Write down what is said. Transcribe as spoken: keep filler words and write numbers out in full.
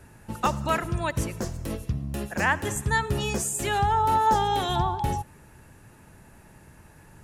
Обормотик радостно несет.